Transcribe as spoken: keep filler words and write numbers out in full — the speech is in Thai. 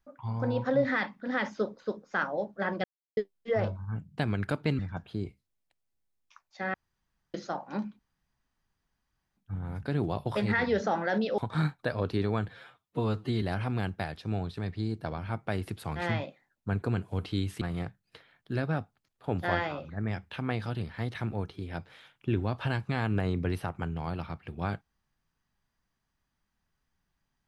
อ๋อคนนี้พฤหัสพฤหัสศุกร์ศุกร์เสาร์รันกันเรื่อ่าอยแต่มันก็เป็นครับพี่ๆใช่จุดสองอ่าก็ถือว่าโอเคเป็นห้าอยู่สองแล้วมีโอแต่โอทีทุกวันปกติแล้วทำงานแปดชั่วโมงใช่ไหมพี่แต่ว่าถ้าไปสิบสองใช่ชั่วโมงมันก็เหมือนโอทีสิอะไรเงี้ยแล้วแบบผมขใช่อถามได้ไหมครับทำไมเขาถึงให้ทำโอทีครับหรือว่าพนักงานในบริษัทมันน้อยเหรอครับหรือว่า